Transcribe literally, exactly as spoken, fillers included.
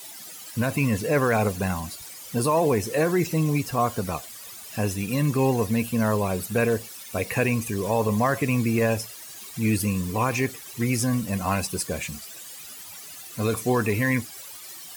Nothing is ever out of bounds. As always, everything we talk about has the end goal of making our lives better by cutting through all the marketing B S using logic, reason, and honest discussions. I look forward to hearing